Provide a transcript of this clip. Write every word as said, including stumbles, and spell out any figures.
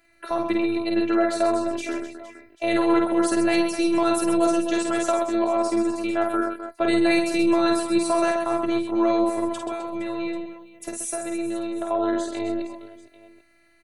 company in the direct sales industry. And over the course of nineteen months, and it wasn't just myself, it was a team effort, but in nineteen months, we saw that company grow from twelve million dollars to seventy million dollars in